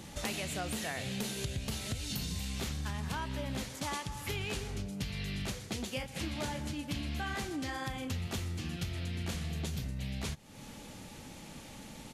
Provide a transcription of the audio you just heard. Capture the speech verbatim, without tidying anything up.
I guess I'll start. I hop in a taxi and get to Y T V by nine.